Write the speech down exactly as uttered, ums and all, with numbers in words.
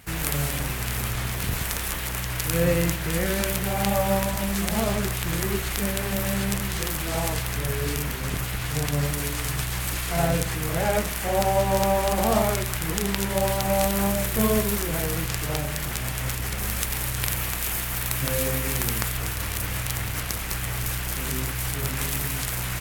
They care not how to stand and not praise as you have fought to walk the race like praise.